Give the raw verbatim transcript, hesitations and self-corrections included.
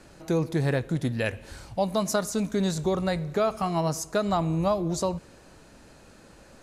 тыл түһәрә күтүлләр. Онтан сарсын көнүз горнайга каңаласкан намга усал